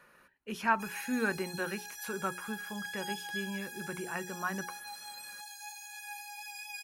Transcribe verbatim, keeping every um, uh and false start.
Ich habe für den Bericht zur Überprüfung der Richtlinie über die allgemeine